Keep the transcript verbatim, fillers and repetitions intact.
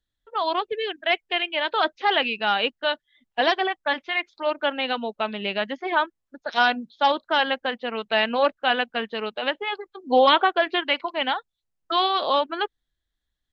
तो औरों से भी इंटरेक्ट करेंगे ना तो अच्छा लगेगा। एक अलग अलग कल्चर एक्सप्लोर करने का मौका मिलेगा। जैसे हम साउथ का अलग कल्चर होता है, नॉर्थ का अलग कल्चर होता है, वैसे अगर तुम गोवा का कल्चर देखोगे ना तो अ, मतलब